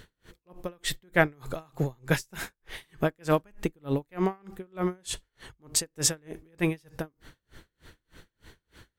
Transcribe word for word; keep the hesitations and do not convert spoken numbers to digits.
loppujen lopuksi tykännyt Aku-Ankasta. Vaikka se opetti kyllä lukemaan kyllä myös, mutta sitten se oli jotenkin se, että